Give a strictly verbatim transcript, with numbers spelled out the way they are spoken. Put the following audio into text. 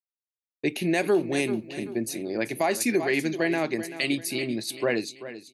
They can never win convincingly. Like, if I see the Ravens right now against any team, the spread is